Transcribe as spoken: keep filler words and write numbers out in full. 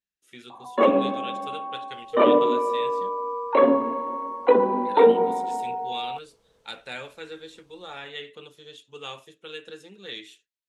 Fiz o curso de inglês durante toda praticamente a minha adolescência. Era um curso de cinco anos até eu fazer vestibular. E aí, quando eu fiz vestibular, eu fiz para letras em inglês.